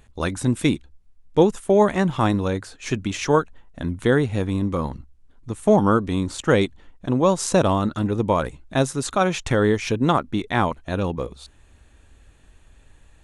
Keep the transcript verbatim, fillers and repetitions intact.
Legs and feet. Both fore and hind legs should be short and very heavy in bone, the former being straight and well set on under the body, as the Scottish Terrier should not be out at elbows.